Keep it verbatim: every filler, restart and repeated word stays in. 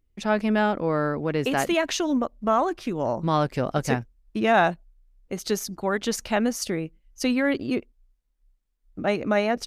you're talking about, or what is it's that? It's the actual mo molecule. Molecule, okay. A, yeah, it's just gorgeous chemistry. So you're, you, my, my answer